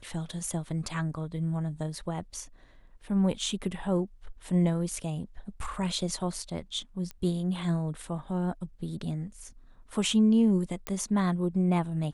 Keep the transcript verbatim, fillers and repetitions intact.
felt herself entangled in one of those webs, from which she could hope for no escape. A precious hostage was being held for her obedience, for she knew that this man would never make